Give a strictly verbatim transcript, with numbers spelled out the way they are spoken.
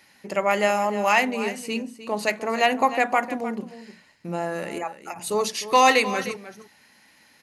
trabalha online e assim consegue trabalhar em qualquer parte do mundo. Mas e há, há pessoas que escolhem, mas